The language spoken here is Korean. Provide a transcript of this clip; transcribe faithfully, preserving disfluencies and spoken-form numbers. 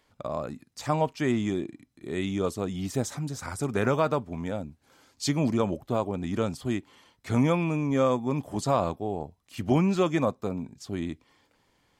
어, 창업주에 이어서 이 세, 삼 세, 사 세로 내려가다 보면 지금 우리가 목도하고 있는 이런 소위 경영 능력은 고사하고 기본적인 어떤 소위